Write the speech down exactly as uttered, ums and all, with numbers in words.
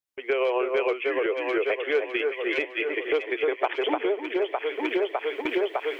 Vers le recul, c'est partout, partout, partout, partout, partout.